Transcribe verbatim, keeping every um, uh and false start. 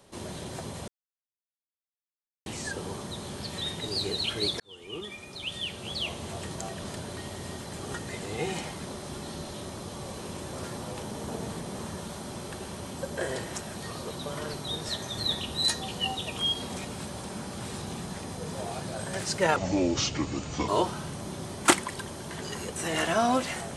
So I'm gonna get it pretty clean. Okay. That's got most of it though. Get that out.